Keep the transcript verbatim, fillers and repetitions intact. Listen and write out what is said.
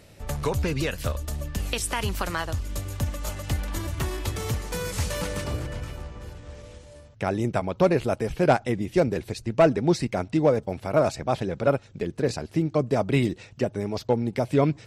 COPE Bierzo. Estar informado. Calienta Motores, la tercera edición del Festival de Música Antigua de Ponferrada, se va a celebrar del tres al cinco de abril. Ya tenemos comunicación